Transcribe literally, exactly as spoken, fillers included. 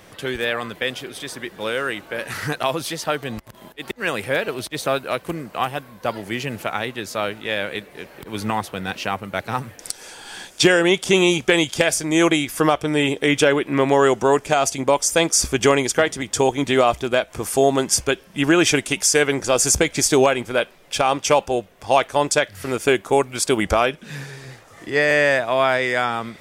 two there on the bench. It was just a bit blurry, but I was just hoping it didn't really hurt. It was just I, I couldn't. I had double vision for ages, so yeah, it, it, it was nice when that sharpened back up. Jeremy, Kingy, Benny Cass and Neildy from up in the E J Whitten Memorial Broadcasting Box. Thanks for joining. It's great to be talking to you after that performance, but you really should have kicked seven because I suspect you're still waiting for that charm chop or high contact from the third quarter to still be paid. Yeah, I um,